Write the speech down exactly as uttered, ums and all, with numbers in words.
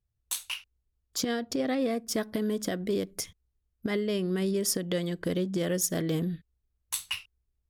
Ceng atira aye acaki me cabit maleng ma Yecu odonyo kwede i Jerusalem.